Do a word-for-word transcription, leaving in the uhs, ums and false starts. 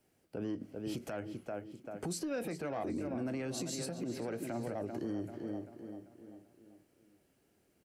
Där vi, där vi hittar, hittar, hittar positiva effekter av algning. Men när det gäller sysselsättning så var det framförallt i, i